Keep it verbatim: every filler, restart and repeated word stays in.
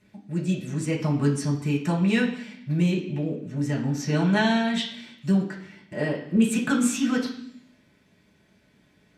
Vous dites, vous êtes en bonne santé, tant mieux, mais bon, vous avancez en âge, donc, euh, mais c'est comme si votre